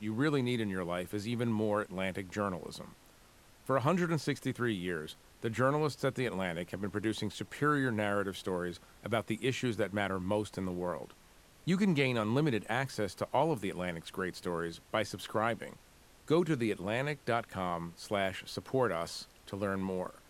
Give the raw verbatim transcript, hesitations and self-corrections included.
you really need in your life is even more Atlantic journalism. For one hundred sixty-three years, the journalists at The Atlantic have been producing superior narrative stories about the issues that matter most in the world. You can gain unlimited access to all of The Atlantic's great stories by subscribing. Go to theatlantic dot com slash support us to learn more.